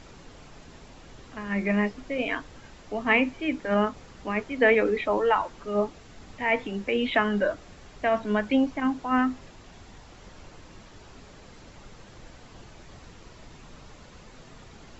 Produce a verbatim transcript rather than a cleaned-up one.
啊，原来是这样。我还记得，我还记得有一首老歌，它还挺悲伤的，叫什么《丁香花》。